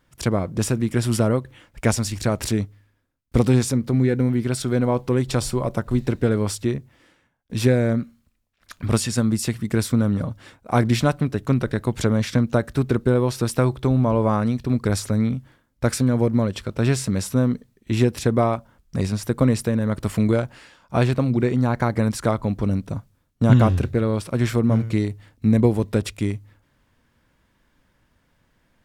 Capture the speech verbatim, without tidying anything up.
třeba deset výkresů za rok, tak já jsem si jich třeba tři. Protože jsem tomu jednomu výkresu věnoval tolik času a takový trpělivosti, že prostě jsem víc těch výkresů neměl. A když nad tím teďkon tak jako přemýšlím, tak tu trpělivost ve vztahu k tomu malování, k tomu kreslení, tak jsem měl od malička. Takže si myslím, že třeba, nejsem si teďkon jistý, nevím, jak to funguje, ale že tam bude i nějaká genetická komponenta. Nějaká hmm. trpělivost, ať už od mamky, hmm. nebo od tačky.